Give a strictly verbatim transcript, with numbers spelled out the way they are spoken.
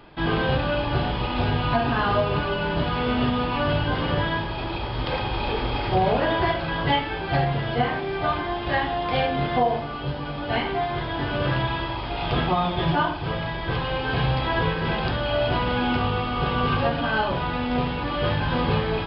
At how? Four set, set, set, jack, stop, set, and four. Set. On the top. At how?